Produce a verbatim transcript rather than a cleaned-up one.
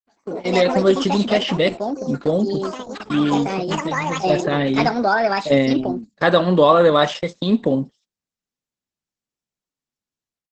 Ele era convertido em cashback, em pontos. E cada um dólar eu acho que é cem pontos. Cada um dólar eu acho que é cem pontos.